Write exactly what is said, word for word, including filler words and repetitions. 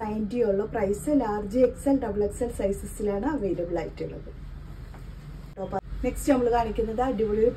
Ninety ഉള്ള price large XL double XL സൈസസിലാണ് available ആയിട്ടുള്ളത്. Next നമ്മൾ കാണിക്കുന്നത് അടിപൊളി